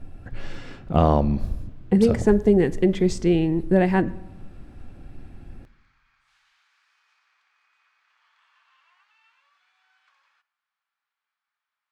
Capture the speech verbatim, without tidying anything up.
Um, I think so. Something that's interesting that I had.